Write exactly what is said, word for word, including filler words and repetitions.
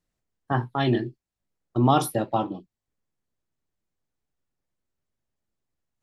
Heh, aynen. Mars ya, pardon.